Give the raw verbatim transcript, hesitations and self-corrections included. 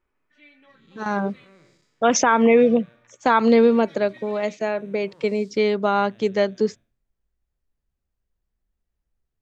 हाँ, और सामने भी सामने भी मत रखो, ऐसा बेड के नीचे बा किधर दूस